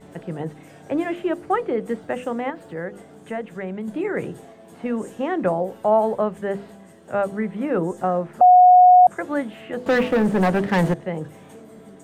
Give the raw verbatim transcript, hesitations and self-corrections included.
documents. And, you know, she appointed the special master, Judge Raymond Dearie, to handle all of this uh, review of privilege assertions and other kinds of things.